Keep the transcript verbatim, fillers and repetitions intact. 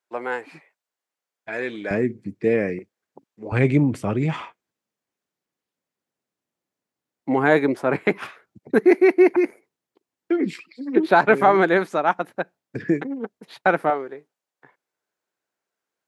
والله ماشي. هل اللعيب بتاعي مهاجم صريح؟ مهاجم صريح. مش عارف أعمل إيه بصراحة. مش عارف أعمل إيه.